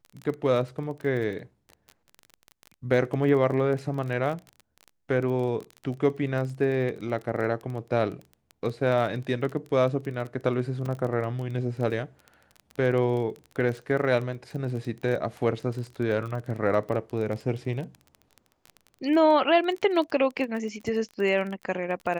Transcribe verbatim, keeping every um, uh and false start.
que puedas como que ver cómo llevarlo de esa manera, pero ¿tú qué opinas de la carrera como tal? O sea, entiendo que puedas opinar que tal vez es una carrera muy necesaria, pero ¿crees que realmente se necesite a fuerzas estudiar una carrera para poder hacer cine? No, realmente no creo que necesites estudiar una carrera para